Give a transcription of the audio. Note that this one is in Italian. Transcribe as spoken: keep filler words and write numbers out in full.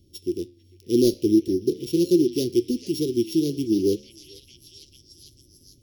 È morto YouTube e sono caduti anche tutti i servizi di Google.